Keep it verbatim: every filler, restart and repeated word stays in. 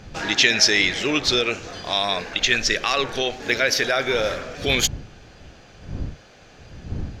licenței Sulzer, a licenței ALCO, de care se leagă construcția